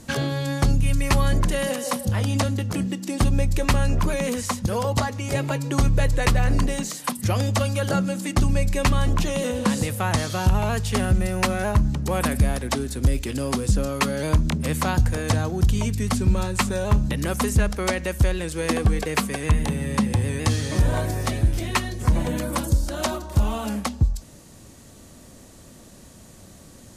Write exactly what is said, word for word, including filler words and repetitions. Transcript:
Mm, give me one test. I ain't on the do the things that make a man crazy. Nobody ever do it better than this. Drunk on your love and fit to make a man chase. And if I ever hurt you, I mean well, what I gotta do to make you know it's so real? If I could, I would keep you to myself. Enough to separate the feelings where we they feel. Nothing can tear us apart.